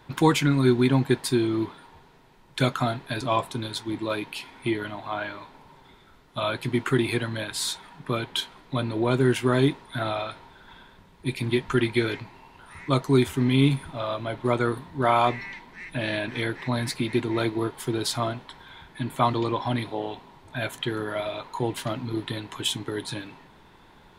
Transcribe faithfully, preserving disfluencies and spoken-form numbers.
Unfortunately, we don't get to duck hunt as often as we'd like here in Ohio. Uh, it can be pretty hit or miss, but when the weather's right, uh, it can get pretty good. Luckily for me, uh, my brother Rob and Eric Polanski did the legwork for this hunt and found a little honey hole after uh, cold front moved in, pushed some birds in.